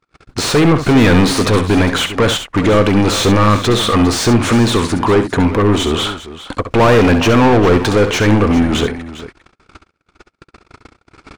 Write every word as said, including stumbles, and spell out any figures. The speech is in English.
The same opinions that have been expressed regarding the sonatas and the symphonies of the great composers apply in a general way to their chamber music.